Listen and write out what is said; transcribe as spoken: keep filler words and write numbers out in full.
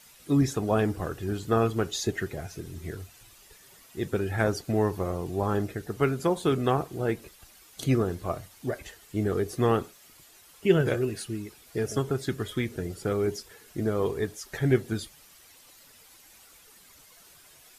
at least the lime part. There's not as much citric acid in here, it, but it has more of a lime character. But it's also not like key lime pie. Right. You know, it's not... Key lime's really sweet. Yeah, it's yeah. not that super sweet thing. So it's, you know, it's kind of this...